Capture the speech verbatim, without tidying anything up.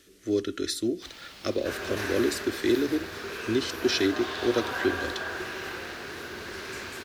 wurde durchsucht, aber auf Cornwallis Befehle hin nicht beschädigt oder geplündert.